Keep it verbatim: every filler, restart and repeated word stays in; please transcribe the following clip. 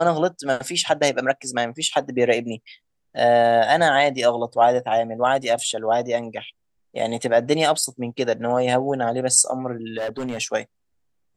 انا غلطت ما فيش حد هيبقى مركز معايا، ما فيش حد بيراقبني. آه انا عادي اغلط وعادي اتعامل وعادي افشل وعادي انجح. يعني تبقى الدنيا ابسط من كده، ان هو يهون عليه بس امر الدنيا شويه.